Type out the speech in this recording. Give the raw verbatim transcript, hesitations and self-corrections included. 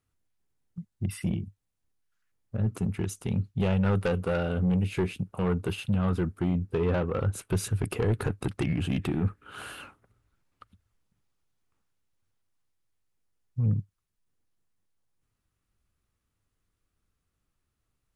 You see. That's interesting. Yeah, I know that the miniature sch- or the Schnauzer breed, they have a specific haircut that they usually do. Hmm.